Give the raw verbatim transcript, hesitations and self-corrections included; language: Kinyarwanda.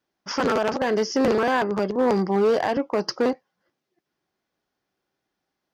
Abafana baravuga ndetse iminwa yabo ihora ibumbuye ariko twe